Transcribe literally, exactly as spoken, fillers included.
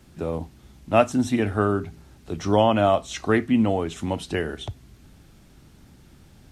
though, not since he had heard the drawn-out, scraping noise from upstairs.